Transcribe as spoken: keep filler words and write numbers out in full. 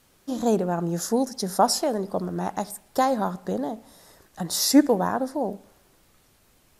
Die reden waarom je voelt dat je vastzit. En die kwam bij mij echt keihard binnen. En super waardevol.